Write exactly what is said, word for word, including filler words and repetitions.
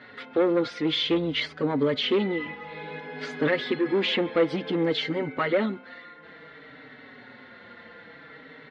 В полном священническом облачении, в страхе бегущем по диким ночным полям,